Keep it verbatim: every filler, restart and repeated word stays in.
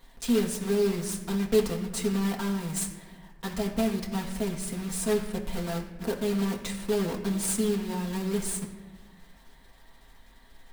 Tears rose unbidden to my eyes, and I buried my face in the sofa pillow that they might flow unseen while I listened.